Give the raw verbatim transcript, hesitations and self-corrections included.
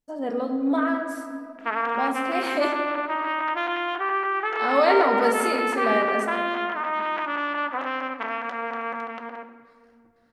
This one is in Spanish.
hacerlos más, más que... Ah, bueno, pues sí, sí, la verdad es que...